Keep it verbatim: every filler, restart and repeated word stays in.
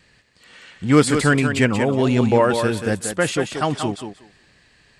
U S Attorney General William Barr says that special counsel